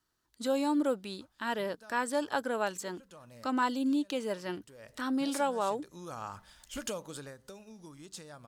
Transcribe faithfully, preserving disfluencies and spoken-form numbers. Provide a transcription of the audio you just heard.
जयम रबि आरो काजल अग्रवालजों कमालिनि गेजेरजों तामिल रावआव